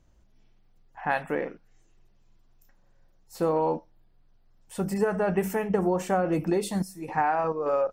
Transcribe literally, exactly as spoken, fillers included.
handrail. So, so these are the different OSHA regulations we have uh,